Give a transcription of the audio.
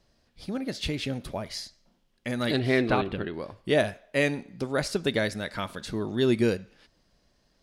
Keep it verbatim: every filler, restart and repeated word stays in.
He went against Chase Young twice. And like and handled him pretty well. Yeah. And the rest of the guys in that conference who are really good,